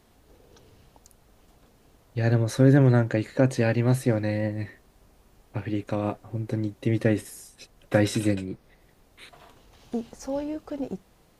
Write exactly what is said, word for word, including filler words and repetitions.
いや、でもそれでもなんか行く価値ありますよね。アフリカは。本当に行ってみたいです。大自然に。いそういう国行っ